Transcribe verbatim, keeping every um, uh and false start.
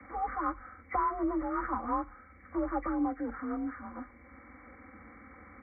ใช่ค่ะก็นิดนึงด้วยค่ะว่าคือเขาจ้างมากี่ท่านคะ